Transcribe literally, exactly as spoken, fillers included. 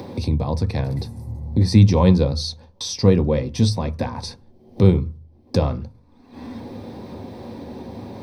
King Baltakand. Because he joins us straight away, just like that. Boom. Done.